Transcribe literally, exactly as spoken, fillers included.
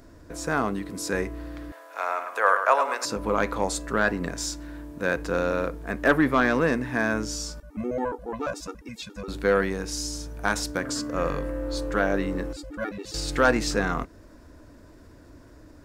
sound, you can say uh, there are elements of what I call stratiness, that uh, and every violin has more or less of each of those various aspects of stratiness, strati, strati sound.